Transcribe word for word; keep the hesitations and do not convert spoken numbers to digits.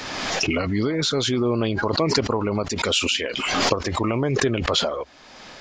La viudez ha sido una importante problemática social, particularmente en el pasado.